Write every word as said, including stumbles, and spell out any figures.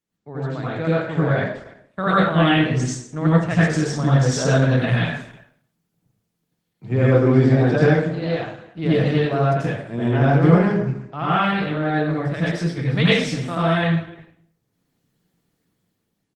Or is my gut correct? Current line is North Texas minus seven and a half. Yeah, but Louisiana Tech? Yeah, yeah, hit La Tech. And you're not doing it? I am riding North Texas because Mason fine.